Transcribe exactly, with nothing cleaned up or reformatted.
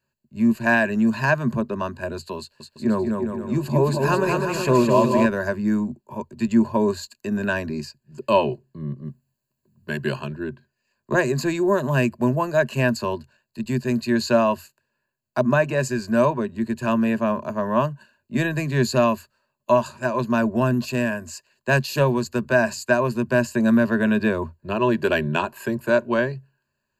you've had, and you haven't put them on pedestals. You know, you know you've hosted, how many, how many shows altogether have you, did you host in the nineties? Oh, maybe a hundred. Right, and so you weren't like, when one got canceled, did you think to yourself, uh, my guess is no, but you could tell me if I'm, if I'm wrong, you didn't think to yourself, oh, that was my one chance. That show was the best. That was the best thing I'm ever going to do. Not only did I not think that way,